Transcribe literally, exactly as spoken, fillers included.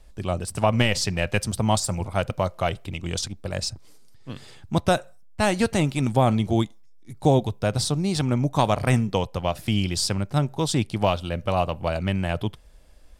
tilanteessa. Että vaan mene sinne ja teet semmoista massamurhaa ja tapaa kaikki niin kuin jossakin peleissä. Hmm. Mutta tämä jotenkin vaan niin kuin koukuttaa, ja tässä on niin semmoinen mukava rentouttava fiilis, semmoinen, että tämä on tosi kiva silleen pelata vaan ja mennä ja tut-